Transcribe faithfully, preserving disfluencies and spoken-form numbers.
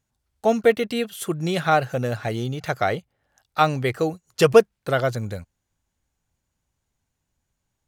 Competitive सुतनि हार होनो हायैनि थाखाय आं बेखौ जोबोद रागा जोंदों!